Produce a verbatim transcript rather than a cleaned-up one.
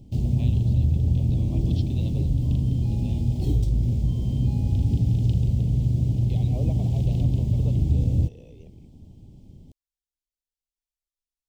يعني هقول لك على حاجه، انا بفضل